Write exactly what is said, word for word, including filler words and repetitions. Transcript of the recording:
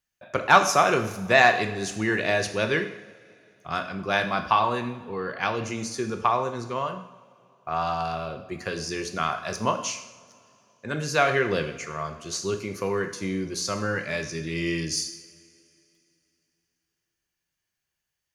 But outside of that, in this weird ass weather, I I'm glad my pollen or allergies to the pollen is gone, uh, because there's not as much. And I'm just out here living, Sharon, just looking forward to the summer as it is.